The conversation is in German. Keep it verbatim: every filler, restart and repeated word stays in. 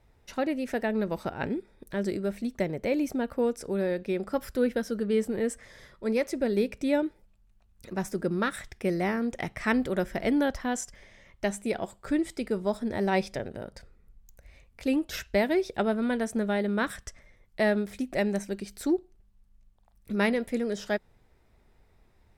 Schau dir die vergangene Woche an, also überflieg deine Dailies mal kurz oder geh im Kopf durch, was so gewesen ist. Und jetzt überleg dir, was du gemacht, gelernt, erkannt oder verändert hast, das dir auch künftige Wochen erleichtern wird. Klingt sperrig, aber wenn man das eine Weile macht, ähm, fliegt einem das wirklich zu. Meine Empfehlung ist, schreib